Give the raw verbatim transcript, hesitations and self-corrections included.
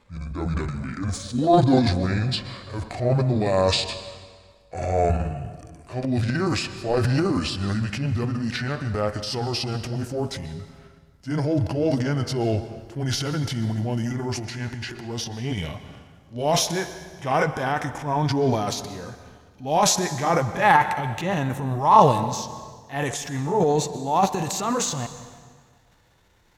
in W W E. And four of those reigns have come in the last um, couple of years, five years. You know, he became W W E champion back at SummerSlam twenty fourteen. Didn't hold gold again until twenty seventeen when he won the Universal Championship at WrestleMania. Lost it, got it back at Crown Jewel last year. Lost it, got it back again from Rollins at Extreme Rules. Lost it at SummerSlam.